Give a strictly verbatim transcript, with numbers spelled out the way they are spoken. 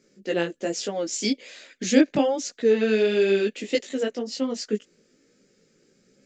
de la natation aussi. Je pense que tu fais très attention à ce que